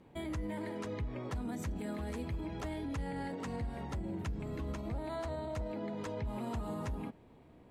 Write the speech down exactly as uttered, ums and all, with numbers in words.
kama sijawahi kupenda.